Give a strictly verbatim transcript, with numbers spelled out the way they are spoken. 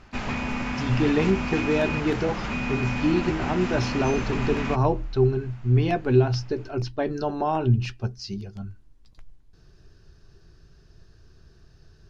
Die Gelenke werden jedoch, entgegen anderslautenden Behauptungen, mehr belastet als beim normalen Spazieren.